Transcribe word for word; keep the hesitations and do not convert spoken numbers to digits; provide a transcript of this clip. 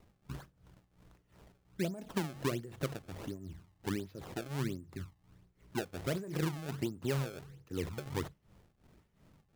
La marcha inicial de esta ocasión comienza suavemente y a pesar del ritmo puntual que los bombos